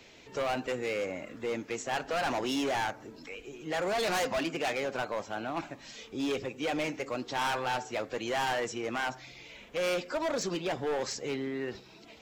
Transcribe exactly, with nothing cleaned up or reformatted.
Todo antes de, de empezar toda la movida, la rural es más de política que hay otra cosa, ¿no? Y efectivamente con charlas y autoridades y demás. Eh, ¿Cómo resumirías vos el,